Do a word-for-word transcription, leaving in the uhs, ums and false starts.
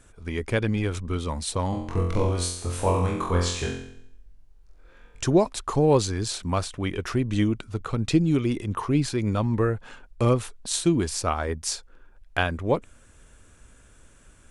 the Academy of Besançon proposed the following question. To what causes must we attribute the continually increasing number of suicides, and what